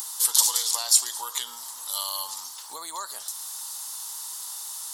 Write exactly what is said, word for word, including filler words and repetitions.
for a couple of days last week working. Um, Where were you working?